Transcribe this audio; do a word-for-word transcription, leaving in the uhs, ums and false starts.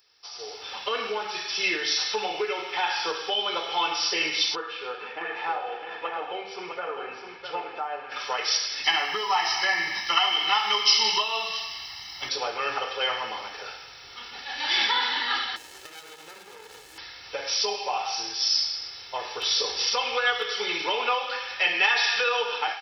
Unwanted tears from a widowed pastor falling upon stained scripture, and it howled like a lonesome veteran drunk dialing Christ. And I realized then that I would not know true love until I learned how to play a harmonica. That soap boxes are for soap. Somewhere between Roanoke and Nashville, I